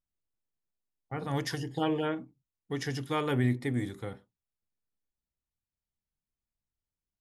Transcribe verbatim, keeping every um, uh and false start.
Pardon, o çocuklarla o çocuklarla birlikte büyüdük ha.